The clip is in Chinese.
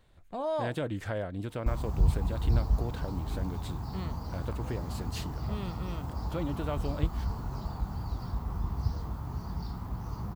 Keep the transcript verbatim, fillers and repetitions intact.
哦，人家叫离开啊，你就知道那时候多生气，听到郭台铭三个字，嗯，啊，他就非常生气了，嗯嗯，所以你就知道说，哎、欸。